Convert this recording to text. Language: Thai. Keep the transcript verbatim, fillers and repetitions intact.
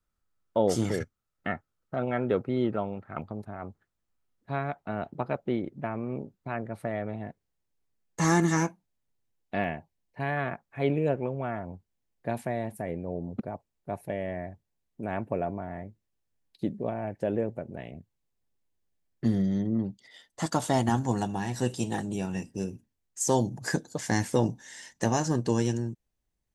โอโอเคเคครับอ่ะถ้างั้นเดี๋ยวพี่ลองถามคำถามถ้าเอ่อปกติดำทานกาแฟไหมฮะทานครับอ่าถ้าให้เลือกระหว่างกาแฟใส่นมกับกาแฟน้ำผลไม้คิดว่าจะเลือกแบบไหนอืมถ้ากาแฟน้ำผลไม้เคยกินอันเดียวเลยคือส้มกาแฟส้มแต่ว่าส่วนตัวยัง